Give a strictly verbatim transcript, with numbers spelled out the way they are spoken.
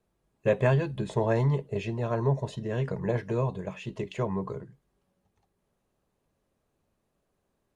La période de son règne est généralement considérée comme l'âge d'or de l'architecture moghole.